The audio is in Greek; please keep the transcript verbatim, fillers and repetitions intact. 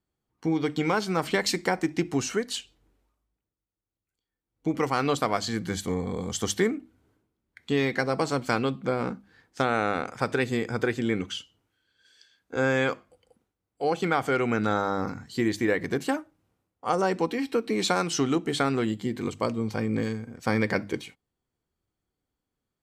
που δοκιμάζει να φτιάξει κάτι τύπου Switch, που προφανώς θα βασίζεται στο, στο Steam και κατά πάσα πιθανότητα θα, θα, τρέχει, θα τρέχει Linux. Ε, όχι με αφαιρούμενα χειριστήρια και τέτοια, αλλά υποτίθεται ότι σαν σουλούπι, σαν λογική τέλος πάντων θα είναι, θα είναι κάτι τέτοιο.